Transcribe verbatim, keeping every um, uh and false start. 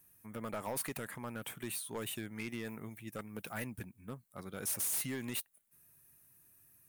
Und wenn man da rausgeht, da kann man natürlich solche Medien irgendwie dann mit einbinden, ne? Also da ist das Ziel nicht,